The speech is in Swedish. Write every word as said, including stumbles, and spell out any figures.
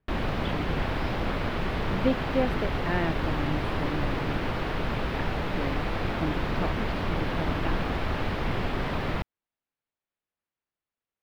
Viktigaste är barnens kontakt.